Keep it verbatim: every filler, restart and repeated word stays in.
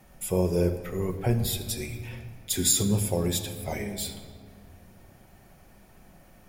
for their propensity to summer forest fires.